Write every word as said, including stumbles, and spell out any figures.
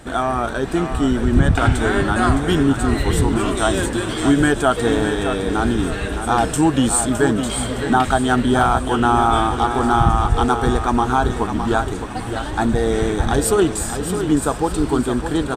Uh, I think uh, we met at uh, Nani. We've been meeting for so many times. We met at uh, Nani uh, through this event. Na akaniambia akona akona anapeleka mahari kwa bibi yake. And uh, I saw it. He's been supporting content creators.